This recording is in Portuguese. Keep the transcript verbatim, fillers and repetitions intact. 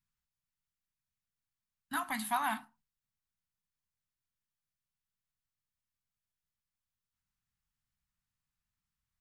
Não, pode falar.